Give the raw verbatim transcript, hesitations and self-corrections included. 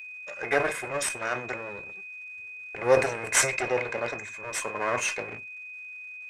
جاب الفلوس من عند ال- الواد المكسيكي ده اللي كان اخد الفلوس، ولا معرفش كان مين.